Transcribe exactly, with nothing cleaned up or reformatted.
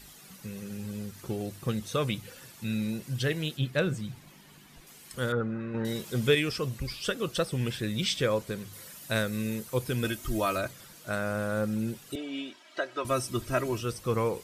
ku końcowi. Jamie i Elsie, wy już od dłuższego czasu myśleliście o tym, o tym rytuale i tak do was dotarło, że skoro